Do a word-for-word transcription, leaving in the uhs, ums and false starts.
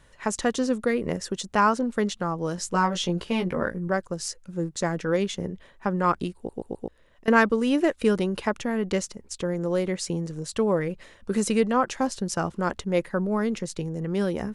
has touches of greatness which a thousand French novelists, lavishing candor and reckless of exaggeration, have not equaled. And I believe that Fielding kept her at a distance during the later scenes of the story, because he could not trust himself not to make her more interesting than Amelia.